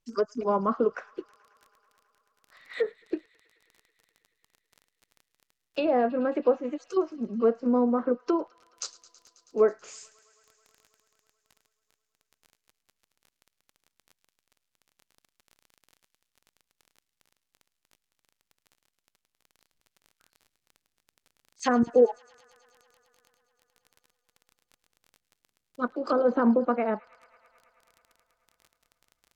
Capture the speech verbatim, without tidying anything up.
Buat semua makhluk. Iya, afirmasi positif tuh buat semua makhluk tuh works. Sampo. Aku kalau sampo pakai apa?